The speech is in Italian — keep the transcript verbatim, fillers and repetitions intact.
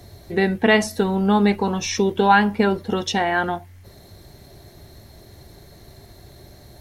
Ben presto un nome conosciuto anche oltreoceano.